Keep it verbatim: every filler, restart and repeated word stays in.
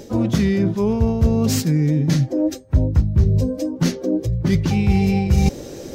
de você.